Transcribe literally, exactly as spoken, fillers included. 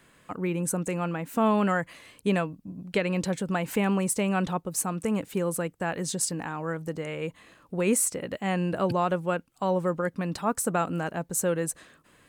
reading something on my phone or, you know, getting in touch with my family, staying on top of something, it feels like that is just an hour of the day wasted. And a lot of what Oliver Burkeman talks about in that episode is